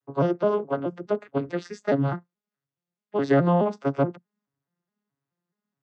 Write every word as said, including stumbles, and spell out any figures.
Sobre todo cuando te toque cualquier sistema, pues ya no está tanto.